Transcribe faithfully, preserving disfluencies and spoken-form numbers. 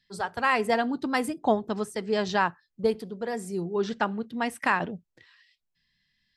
Anos atrás era muito mais em conta você viajar dentro do Brasil. Hoje está muito mais caro.